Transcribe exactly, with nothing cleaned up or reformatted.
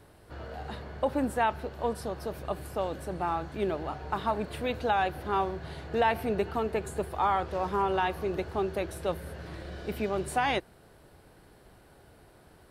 Opens up all sorts of, of thoughts about, you know, how we treat life, how life in the context of art, or how life in the context of, if you want, science.